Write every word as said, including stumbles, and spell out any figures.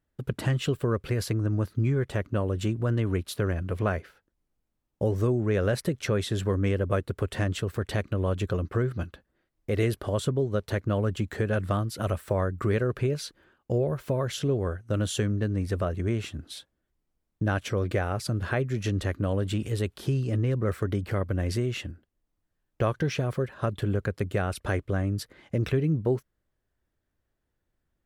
the potential for replacing them with newer technology when they reach their end of life. Although realistic choices were made about the potential for technological improvement, it is possible that technology could advance at a far greater pace or far slower than assumed in these evaluations. Natural gas and hydrogen technology is a key enabler for decarbonisation. Doctor Shafford had to look at the gas pipelines, including both